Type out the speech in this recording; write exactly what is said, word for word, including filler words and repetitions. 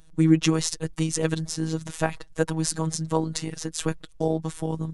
We rejoiced at these evidences of the fact that the Wisconsin Volunteers had swept all before them.